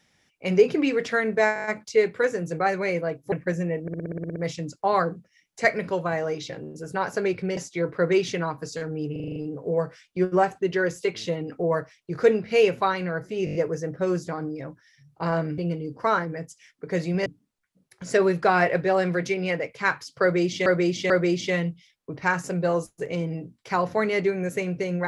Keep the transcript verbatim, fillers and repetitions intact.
and they can be returned back to prisons. And by the way, like prison admissions are technical violations. It's not somebody missed your probation officer meeting, or you left the jurisdiction, or you couldn't pay a fine or a fee that was imposed on you. Um, being a new crime, it's because you missed. So we've got a bill in Virginia that caps probation, probation, probation. We passed some bills in California doing the same thing.